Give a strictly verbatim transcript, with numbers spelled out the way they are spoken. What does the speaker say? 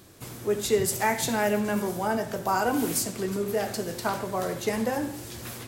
which is action item number one at the bottom. We simply move that to the top of our agenda.